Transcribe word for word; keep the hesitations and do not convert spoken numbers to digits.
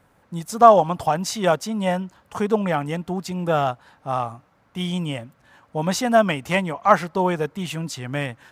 你知道我们团契啊，今年推动两年读经的啊第一年，我们现在每天有二十多位的弟兄姐妹